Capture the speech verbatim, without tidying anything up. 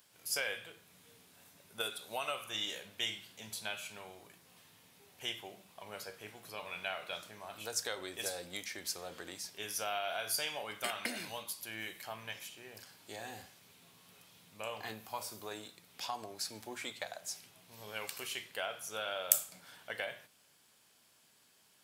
said that one of the big international people, I'm going to say people because I don't want to narrow it down too much. Let's go with is, uh, YouTube celebrities. Is uh, has seen what we've done and wants to come next year. Yeah. Boom. And possibly pummel some pussycats. Well, little pussycats. Uh, okay.